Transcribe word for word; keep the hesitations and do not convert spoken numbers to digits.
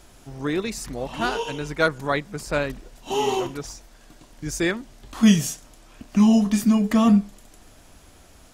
really small cat, and there's a guy right beside you. I'm just... Do you see him? Please. No, there's no gun.